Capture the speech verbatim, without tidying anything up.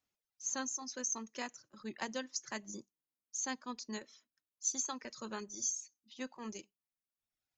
cinq cent soixante-quatre rue Adolphe Strady, cinquante-neuf, six cent quatre-vingt-dix, Vieux-Condé